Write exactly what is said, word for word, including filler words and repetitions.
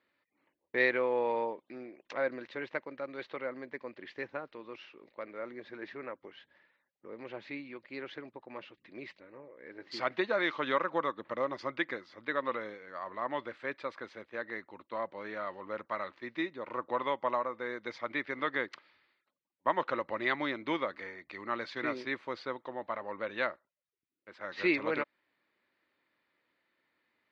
Pero, mm, a ver, Melchor está contando esto realmente con tristeza. Todos, cuando alguien se lesiona, pues lo vemos así. Yo quiero ser un poco más optimista, ¿no? Es decir... Santi ya dijo, yo recuerdo que, perdona Santi, que Santi cuando le hablábamos de fechas que se decía que Courtois podía volver para el City, yo recuerdo palabras de, de Santi diciendo que, vamos, que lo ponía muy en duda, que, que una lesión sí. así fuese como para volver ya. O sea, que sí, bueno...